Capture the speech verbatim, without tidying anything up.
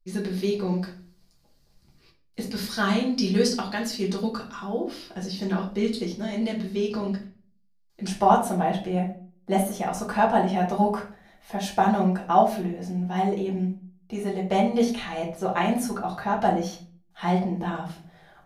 diese Bewegung ist befreiend, die löst auch ganz viel Druck auf. Also ich finde auch bildlich, ne, in der Bewegung, im Sport zum Beispiel, lässt sich ja auch so körperlicher Druck, Verspannung auflösen, weil eben diese Lebendigkeit so Einzug auch körperlich halten darf.